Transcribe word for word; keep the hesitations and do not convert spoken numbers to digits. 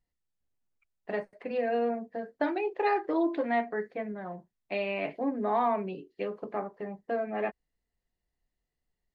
para as crianças, também para adulto, né? Por que não? É, o nome, eu que eu estava pensando, era